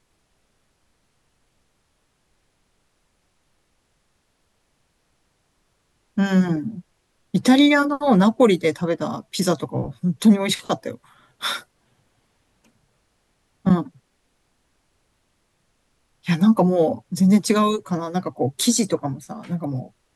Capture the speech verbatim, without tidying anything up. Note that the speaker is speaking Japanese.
うん。イタリアのナポリで食べたピザとかは本当に美味しかったよ。うん。いや、なんかもう全然違うかな。なんかこう、生地とかもさ、なんかもう、